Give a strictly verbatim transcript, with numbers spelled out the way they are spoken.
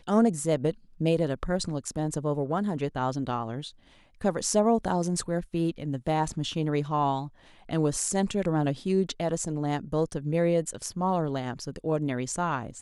own exhibit, made at a personal expense of over one hundred thousand dollars, covered several thousand square feet in the vast machinery hall, and was centered around a huge Edison lamp built of myriads of smaller lamps of the ordinary size.